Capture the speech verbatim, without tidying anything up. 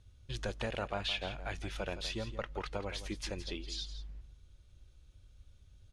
Els de terra baixa es diferencien per portar vestits senzills.